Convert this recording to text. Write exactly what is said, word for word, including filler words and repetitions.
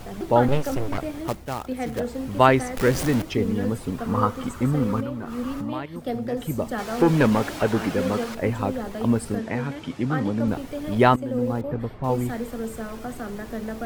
ꯄꯥꯎꯃꯤꯁꯤꯡꯗ ꯍꯞꯇꯥ ꯑꯁꯤꯗ ꯚꯥꯏꯁ ꯄ꯭ꯔꯦꯁꯤꯗꯦꯟꯠ ꯆꯦꯅꯤ ꯑꯃꯁꯨꯡ ꯃꯍꯥꯛꯀꯤ ꯏꯃꯨꯡ ꯃꯅꯨꯡꯅ ꯃꯥꯌꯣꯛꯅꯈꯤꯕ ꯄꯨꯝꯅꯃꯛ ꯑꯗꯨꯒꯤꯗꯃꯛ ꯑꯩꯍꯥꯛ ꯑꯃꯁꯨꯡ ꯑꯩꯍꯥꯛꯀꯤ ꯏꯃꯨꯡ ꯃꯅꯨꯡꯅ ꯌꯥꯝꯅ ꯅꯨꯡꯉꯥꯏꯇꯕ ꯐꯥꯎꯏ꯫